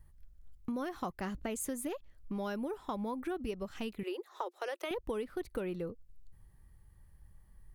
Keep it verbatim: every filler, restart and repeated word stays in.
মই সকাহ পাইছোঁ যে মই মোৰ সমগ্ৰ ব্যৱসায়িক ঋণ সফলতাৰে পৰিশোধ কৰিলোঁ।